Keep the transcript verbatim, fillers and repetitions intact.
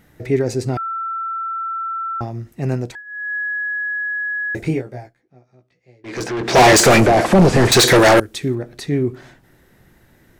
I P address is not, um, and then the I P are back uh, up to A because the reply is going back from the San Francisco router to to